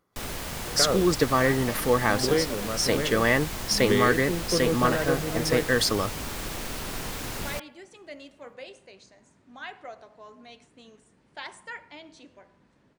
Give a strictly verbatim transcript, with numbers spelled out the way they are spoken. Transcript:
The school is divided into four houses, Saint Joanne, Saint Margaret, Saint Monica, and Saint Ursula. By reducing the need for base stations, my protocol makes things faster and cheaper.